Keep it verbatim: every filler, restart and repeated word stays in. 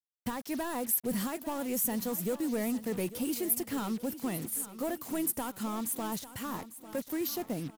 Pack your bags with high-quality essentials you'll be wearing for vacations to come with Quince. Go to quince dot com slash pack for free shipping